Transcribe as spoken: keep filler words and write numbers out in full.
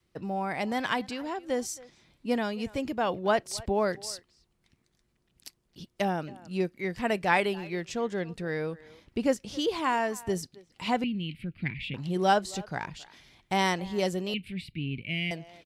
more. And then I do have this, you know, you think about what sports um, you're, you're kind of guiding your children through, because he has this heavy need for crashing. He loves to crash, and he has a need for speed, and